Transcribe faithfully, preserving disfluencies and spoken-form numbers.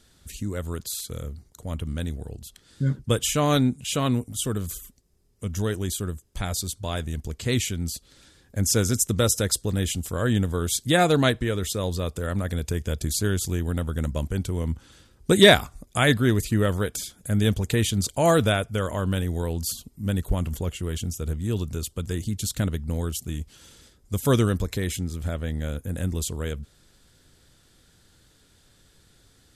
Hugh Everett's uh, Quantum Many Worlds. Yeah. But Sean Sean sort of adroitly sort of passes by the implications and says it's the best explanation for our universe. Yeah, there might be other selves out there. I'm not going to take that too seriously. We're never going to bump into them. But yeah, I agree with Hugh Everett, and the implications are that there are many worlds, many quantum fluctuations that have yielded this, but they, he just kind of ignores the the further implications of having a, an endless array of